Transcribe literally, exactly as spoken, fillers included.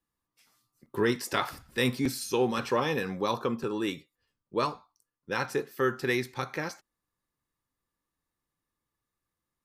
Great stuff. Thank you so much, Ryan, and welcome to the league. Well, that's it for today's podcast.